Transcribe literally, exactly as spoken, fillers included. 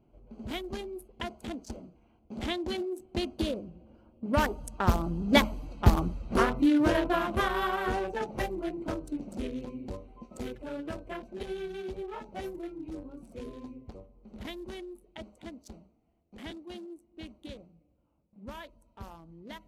Penguins, attention. Penguins begin. Right arm, left arm. Have you ever had a penguin come to tea? Take a look at me, a penguin you will see. Penguins, attention. Penguins begin. Right arm, left